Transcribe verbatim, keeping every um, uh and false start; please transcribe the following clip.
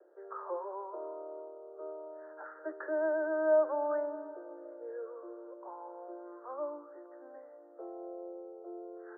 A flicker of wings you almost miss.